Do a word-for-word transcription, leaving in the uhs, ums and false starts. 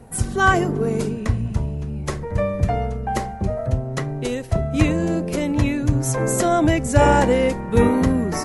Let's fly away. If you can use some exotic booze,